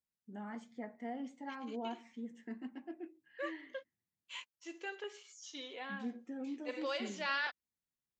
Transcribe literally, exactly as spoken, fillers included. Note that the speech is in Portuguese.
Não, acho que até estragou a fita. De tanto assistir, De ah. tanto Depois assistir. já